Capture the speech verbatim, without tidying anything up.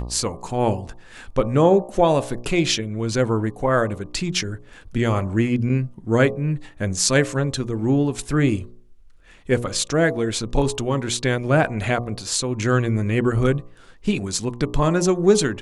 so-called, but no qualification was ever required of a teacher beyond reading, writing, and ciphering to the rule of three. If a straggler supposed to understand Latin happened to sojourn in the neighborhood, he was looked upon as a wizard.